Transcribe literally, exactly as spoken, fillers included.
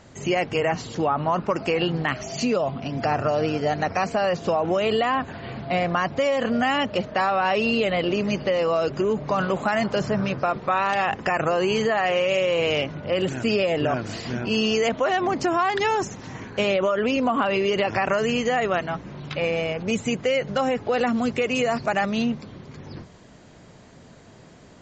Decía que era su amor porque él nació en Carrodilla, en la casa de su abuela eh, materna, que estaba ahí en el límite de Godoy Cruz con Luján. Entonces mi papá, Carrodilla, es el claro, cielo. Claro, claro. Y después de muchos años eh, volvimos a vivir a Carrodilla y bueno, eh, visité dos escuelas muy queridas para mí.